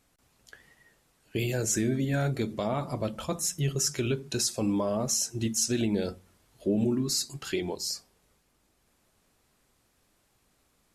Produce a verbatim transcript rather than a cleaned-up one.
Rea Silvia gebar aber trotz ihres Gelübdes von Mars die Zwillinge Romulus und Remus.